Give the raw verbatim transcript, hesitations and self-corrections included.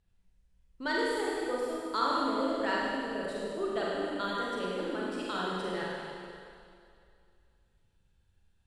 మనశ్శాంతి కోసం ఆరు నెలల ప్రాథమిక ఖర్చులకు డబ్బును ఆదా చేయడం మంచి ఆలోచన.